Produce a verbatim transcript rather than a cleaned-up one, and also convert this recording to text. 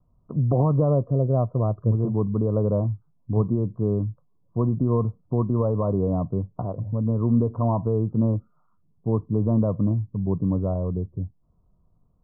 बहुत ज़्यादा अच्छा लग रहा है आपसे बात करके। मुझे बहुत बढ़िया लग रहा है, बहुत ही एक पॉजिटिव और स्पोर्टिव वाइब आ रही है यहाँ पे। मैंने रूम देखा वहाँ पे, इतने स्पोर्ट्स लेजेंड अपने, तो बहुत ही मज़ा आया वो देख के।